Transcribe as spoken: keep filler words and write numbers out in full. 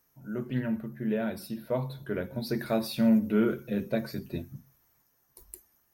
L'opinion populaire est si forte que la consécration de est acceptée.